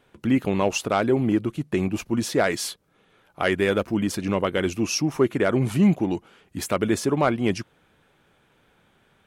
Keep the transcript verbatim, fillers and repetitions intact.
Aplicam na Austrália o medo que tem dos policiais. A ideia da polícia de Nova Gales do Sul foi criar um vínculo e estabelecer uma linha de